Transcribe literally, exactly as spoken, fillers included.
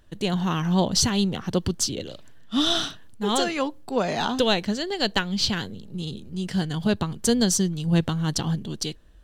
电话，然后下一秒他都不接了啊，然后这有鬼啊。对，可是那个当下你你你可能会帮，真的是你会帮他找很多借口，